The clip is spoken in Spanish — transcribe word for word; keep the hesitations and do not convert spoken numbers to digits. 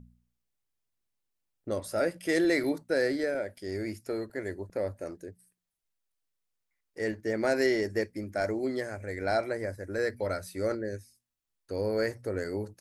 No, ¿sabes qué le gusta a ella? Que he visto yo que le gusta bastante. El tema de, de pintar uñas, arreglarlas y hacerle decoraciones. Todo esto le gusta.